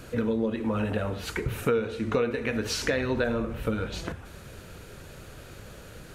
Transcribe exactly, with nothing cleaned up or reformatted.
The melodic minor down first. You've got to get the scale down first.